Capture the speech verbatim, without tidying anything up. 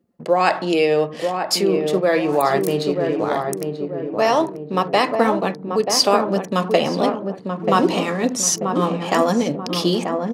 brought you brought to, you, to where you are and made you who you are? Well, my background would start with my family, with my parents, um, Helen and Keith.